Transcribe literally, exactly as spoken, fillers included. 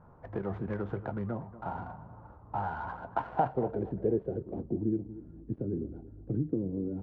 meter los dineros el camino a, a, a lo que les interesa, a cubrir esta deuda. Por cierto,